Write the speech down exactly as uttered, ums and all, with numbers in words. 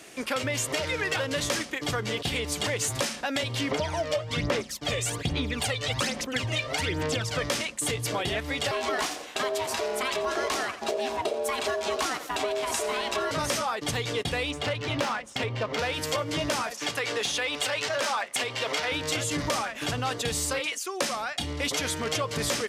I missed it, then I strip it from your kid's wrist and make you bottle what your dick's pissed. Even take your text predictive just for kicks. It's my everyday. I just take what I want, take what you want, I make a stay by my side. Take your days, take your nights, take the blades from your knives, take the shade, take the light, take the pages you write, and I just say it's alright. It's just my job description.